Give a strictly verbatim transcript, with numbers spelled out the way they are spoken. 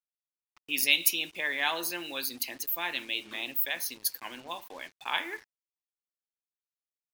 His anti-imperialism was intensified and made manifest in his Commonwealth or Empire.